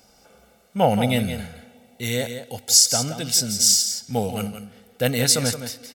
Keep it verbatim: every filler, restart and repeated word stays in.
Morgenen er oppstandelsens morgen. Den er som et